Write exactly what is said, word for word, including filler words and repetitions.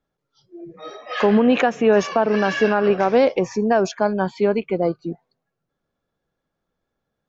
Komunikazio esparru nazionalik gabe ezin da euskal naziorik eraiki.